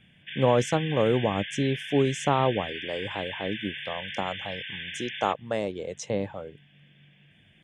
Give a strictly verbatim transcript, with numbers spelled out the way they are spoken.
外甥女話知灰沙圍里係喺元朗，但係唔知搭咩野車去